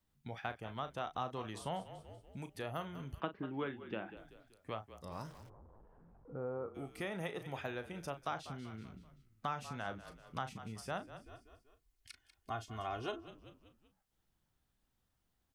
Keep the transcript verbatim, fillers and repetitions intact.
محاكمة تاع ادوليسون متهم بقتل الوالد تاعه كوا اه وكاين هيئة محلفين تاع اثناش اثناش عبد اثناش انسان اثناش راجل